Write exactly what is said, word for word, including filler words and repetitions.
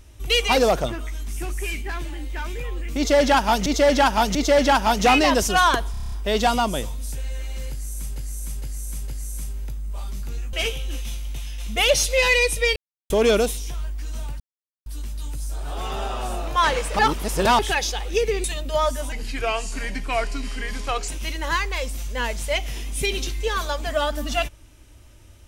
Haydi bakalım. Çok, çok heyecanlı, canlı yayın. Hiç heyecan, hiç heyecan, hiç heyecan, canlı yayındasın. Heyecanlanmayın. Beş. Beş mi öğretmenim? Soruyoruz. Maalesef. Mesela arkadaşlar yedi bin suyun doğalgazı, kiran, kredi kartın, kredi taksitlerin her neyse neredeyse seni ciddi anlamda rahatlatacak